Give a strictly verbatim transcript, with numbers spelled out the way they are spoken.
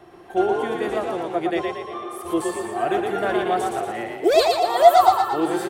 高級デザートのおかげで少し丸くなりましたね。ご自